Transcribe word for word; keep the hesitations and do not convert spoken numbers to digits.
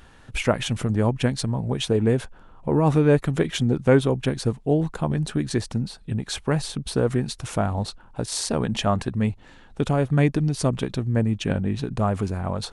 abstraction from the objects among which they live, or rather their conviction that those objects have all come into existence in express subservience to fowls, has so enchanted me that I have made them the subject of many journeys at divers hours.